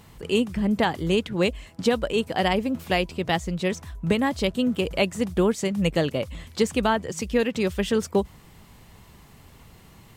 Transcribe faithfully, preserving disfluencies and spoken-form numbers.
एक घंटा लेट हुए जब एक अराइविंग फ्लाइट के पैसेंजर्स बिना चेकिंग के एग्जिट डोर से निकल गए, जिसके बाद सिक्योरिटी ऑफिशियल्स को